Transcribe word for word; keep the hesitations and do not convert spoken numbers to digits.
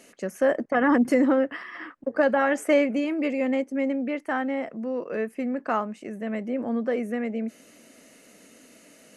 açıkçası. Tarantino bu kadar sevdiğim bir yönetmenin bir tane bu e, filmi kalmış izlemediğim. Onu da izlemediğim